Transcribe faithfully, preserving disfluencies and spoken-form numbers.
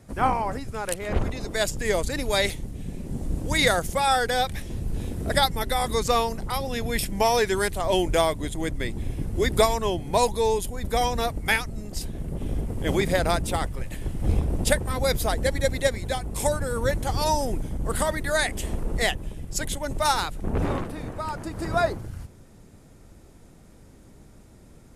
No, he's not ahead. We do the best deals. Anyway, we are fired up. I got my goggles on. I only wish Molly the rent-to-own dog was with me. We've gone on moguls, we've gone up mountains, and we've had hot chocolate. Check my website, w w w dot carter rent to own, or call me direct at six one five, two oh two, five two two eight.